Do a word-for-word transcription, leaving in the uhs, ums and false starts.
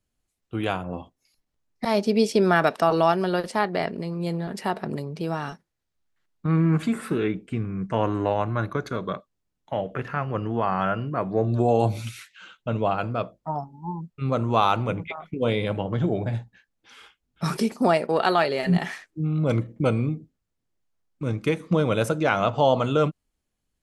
ตัวอย่างเหรอใช่ที่พี่ชิมมาแบบตอนร้อนมันรสชาติแบบหนึ่งเย็นรสชาติแบบหนึ่งที่ว่าอืมพี่เคยกินตอนร้อนมันก็จะแบบออกไปทางหวานหวานแบบวอมวอมหวานหวานๆแบบอ๋อหวานหวานเหมือนเก๊กฮวยอะบอกไม่ถูกไงโอเคห่วยโอ้อร่อยเลยอันเนี่ยอืมเหมือนเหมือนเหมือนเก๊กฮวยเหมือนอะไรสักอย่างแล้วพอมันเริ่ม